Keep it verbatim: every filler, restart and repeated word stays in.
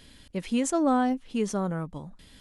If he is alive, he is honorable.